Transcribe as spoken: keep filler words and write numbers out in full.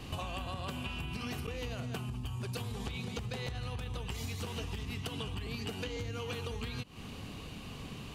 Oh, do it well, but don't ring the bell. Oh, don't ring it, don't hit it, don't ring the bell. Oh, don't ring it.